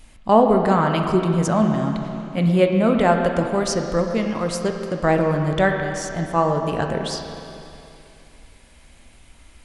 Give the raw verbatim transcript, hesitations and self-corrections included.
All were gone, including his own mount, and he had no doubt that the horse had broken or slipped the bridle in the darkness and followed the others.